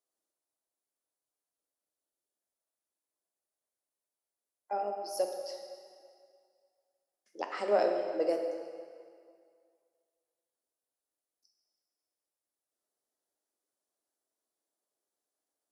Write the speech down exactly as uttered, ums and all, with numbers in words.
آه بالضبط. لأ حلو أوي بجد.